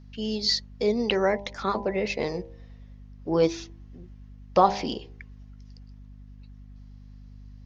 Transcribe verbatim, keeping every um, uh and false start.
she's in direct competition with Buffy.